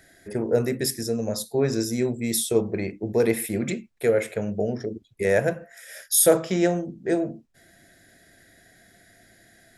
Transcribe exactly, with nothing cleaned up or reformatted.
que eu andei pesquisando umas coisas e eu vi sobre o Battlefield, que eu acho que é um bom jogo de guerra, só que eu, eu